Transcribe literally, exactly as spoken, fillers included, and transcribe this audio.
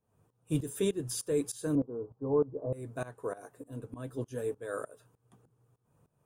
He defeated state senators George A. Bachrach and Michael J. Barrett.